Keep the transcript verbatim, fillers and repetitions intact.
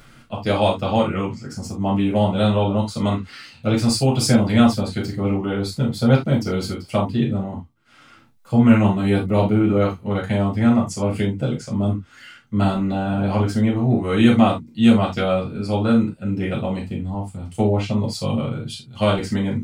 att jag har, att jag har det roligt liksom, så att man blir van i den rollen också. Men jag har liksom svårt att se någonting annat som jag skulle tycka var roligare just nu. Sen vet man inte hur det ser ut i framtiden. Och kommer det någon och ger ett bra bud och jag, och jag kan göra någonting annat, så varför inte liksom. Men, men jag har liksom inget behov. Och i och med, i och med att jag sålde en, en del av mitt innehav för två år sedan då, så har jag liksom ingen